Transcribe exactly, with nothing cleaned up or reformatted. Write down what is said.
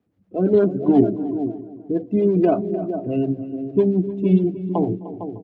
Ernest Goh, Matthew Yap, and Tung Chye Hong.